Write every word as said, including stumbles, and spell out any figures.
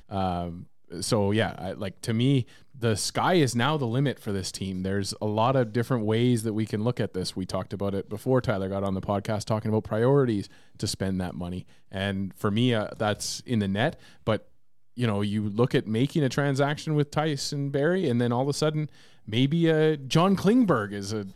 Um, so yeah, I, like to me, the sky is now the limit for this team. There's a lot of different ways that we can look at this. We talked about it before Tyler got on the podcast, talking about priorities to spend that money. And for me, uh, that's in the net. But, you know, you look at making a transaction with Tyson Barrie, and then all of a sudden maybe uh, John Klingberg is a